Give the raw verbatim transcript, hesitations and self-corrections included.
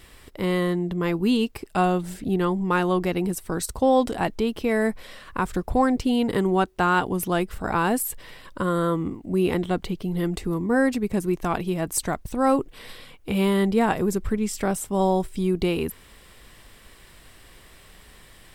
and my week of, you know, Milo getting his first cold at daycare after quarantine and what that was like for us. Um, we ended up taking him to Emerge because we thought he had strep throat. And yeah, it was a pretty stressful few days.